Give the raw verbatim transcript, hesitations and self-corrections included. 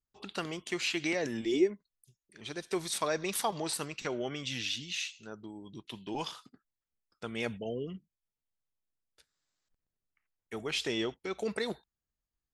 Outro também que eu cheguei a ler, eu já deve ter ouvido falar, é bem famoso também, que é O Homem de Giz, né, do, do Tudor. Também é bom. Eu gostei. Eu, eu comprei o